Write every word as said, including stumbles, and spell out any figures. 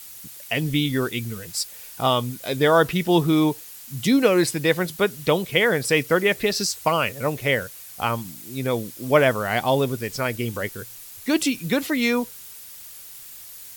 envy your ignorance. Um, there are people who do notice the difference, but don't care and say thirty F P S is fine. I don't care. Um, you know, whatever. I, I'll live with it. It's not a game breaker. Good to good for you.